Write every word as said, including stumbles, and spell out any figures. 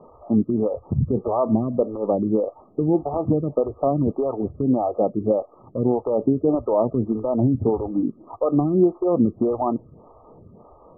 सुनती है कि तो आप माँ बनने वाली है, तो वो बहुत ज़्यादा परेशान होती है और गुस्से में आ जाती है और वो कहती है कि मैं दुआ को जिंदा नहीं छोड़ूंगी और ना ही उसे और नसीहत